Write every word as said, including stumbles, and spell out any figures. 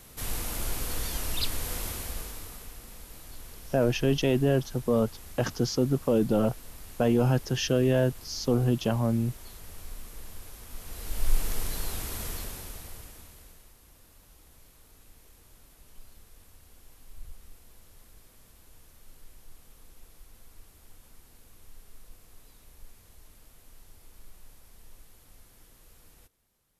روش‌های جدید ارتباط، اقتصاد پایدار و یا حتی شاید صلح جهانی.